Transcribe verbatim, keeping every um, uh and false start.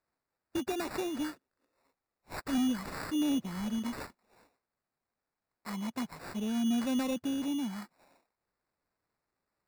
いけませんよ。人には使命があります。あなたがそれを望まれているのは